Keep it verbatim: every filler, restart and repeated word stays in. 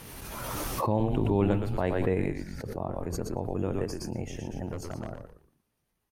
Home to Golden Spike Days, the park is a popular destination in the summer.